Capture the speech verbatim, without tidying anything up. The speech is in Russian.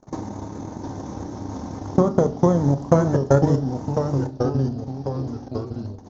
Кто такой Мухаммед Али?